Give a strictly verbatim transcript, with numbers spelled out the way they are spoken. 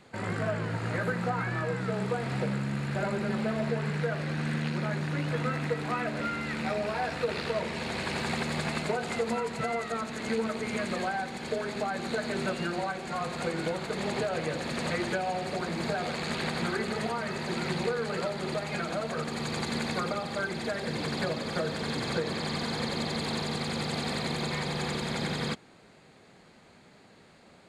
Every time I was so thankful that I was in a Bell forty-seven. When I speak to groups of pilots, I will ask those folks, what's the most helicopter you want to be in the last forty-five seconds of your life possibly? Most of them will tell you, a Bell forty-seven. The reason why is because you literally hold the thing in a hover for about thirty seconds until it starts to sink.